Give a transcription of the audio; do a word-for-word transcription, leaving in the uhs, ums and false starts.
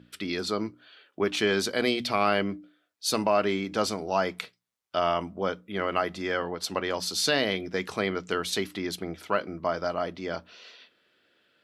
fiftyism, which is anytime somebody doesn't like um, what, you know, an idea or what somebody else is saying, they claim that their safety is being threatened by that idea.